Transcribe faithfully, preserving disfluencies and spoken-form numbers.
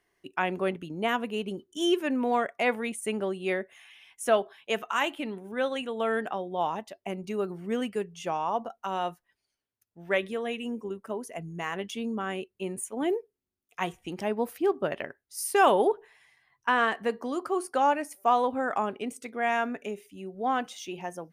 I'm going to be navigating even more every single year. So if I can really learn a lot and do a really good job of regulating glucose and managing my insulin, I think I will feel better. So uh, the Glucose Goddess, follow her on Instagram if you want. She has a